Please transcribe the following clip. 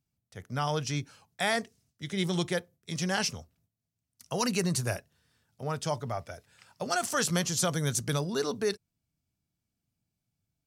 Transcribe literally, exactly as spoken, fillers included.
technology, and you can even look at international. I want to get into that. I want to talk about that. I want to first mention something that's been a little bit